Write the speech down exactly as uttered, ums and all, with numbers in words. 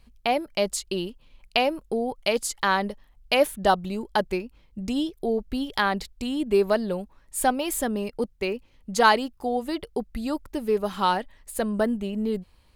M H A, M O H and F W ਅਤੇ D O P and T ਦੇ ਵੱਲੋਂ ਸਮੇਂ ਸਮੇਂ ਉੱਤੇ ਜਾਰੀ ਕੋਵਿਡ ਉਪਯੁਕਤ ਵਿਵਹਾਰ ਸੰਬੰਧੀ ਨਿਰਦੇਸ਼ਾਂ